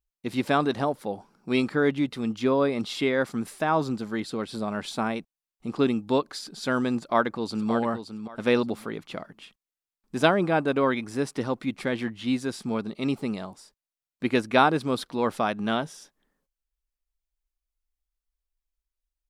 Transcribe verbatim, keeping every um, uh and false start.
If you found it helpful, we encourage you to enjoy and share from thousands of resources on our site, including books, sermons, articles, and more, articles and more available free of charge. Desiring God dot org exists to help you treasure Jesus more than anything else, because God is most glorified in us,